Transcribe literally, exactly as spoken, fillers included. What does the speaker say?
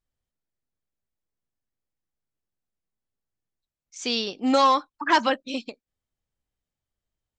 Sí, no, ah, porque